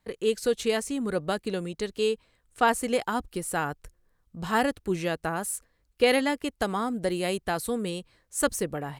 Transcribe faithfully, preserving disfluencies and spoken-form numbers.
ایک سو چھیاسی مربع کلومیٹر کے فاصل آب کے ساتھ، بھارتپوژا طاس کیرالہ کے تمام دریائی طاسوں میں سب سے بڑا ہے۔